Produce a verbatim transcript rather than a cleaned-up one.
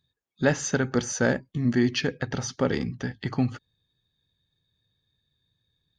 L'essere per sé invece è trasparente e conferma